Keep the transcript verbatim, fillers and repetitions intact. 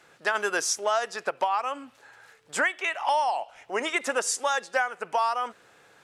down to the sludge at the bottom. Drink it all. When you get to the sludge down at the bottom,